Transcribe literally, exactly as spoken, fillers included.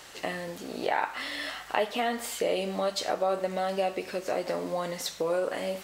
And yeah, I can't say much about the manga because I don't want to spoil anything.